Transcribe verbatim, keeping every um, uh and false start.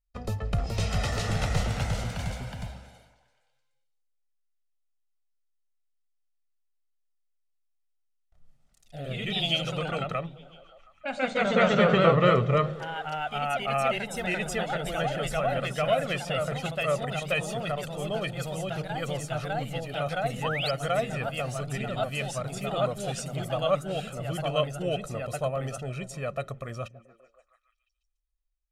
Доброе утро. Доброе утро. Перед тем, перед тем, как мы начнем с вами разговаривать, хочу прочитать короткую новость. Беспилотник врезался в жилую пятиэтажку в Волгограде, там загорели две квартиры, в соседних домах выбило окна. По словам местных жителей, атака произошла